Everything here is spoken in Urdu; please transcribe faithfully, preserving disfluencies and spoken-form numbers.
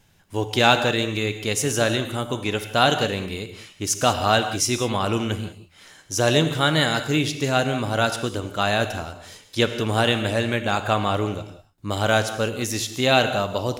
وہ کیا کریں گے، کیسے ظالم خان کو گرفتار کریں گے، اس کا حال کسی کو معلوم نہیں۔ ظالم خان نے آخری اشتہار میں مہاراج کو دھمکایا تھا کہ اب تمہارے محل میں ڈاکہ ماروں گا۔ مہاراج پر اس اشتہار کا بہت